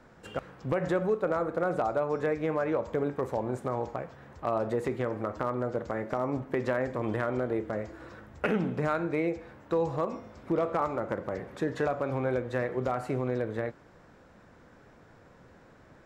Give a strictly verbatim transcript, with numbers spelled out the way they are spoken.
but जब वो तनाव इतना ज़्यादा हो जाए कि हमारी ऑप्टिमल परफॉर्मेंस ना हो पाए, जैसे कि हम अपना काम ना कर पाएँ, काम पे जाएं तो हम ध्यान ना दे पाएँ, ध्यान दें तो हम पूरा काम ना कर पाएँ, चिड़चिड़ापन होने लग जाए, उदासी होने लग जाए,